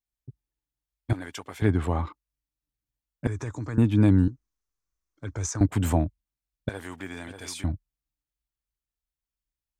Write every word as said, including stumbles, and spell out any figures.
Et on n'avait toujours pas fait les devoirs. Elle était accompagnée d'une amie. Elle passait en coup de vent. Elle avait oublié des invitations.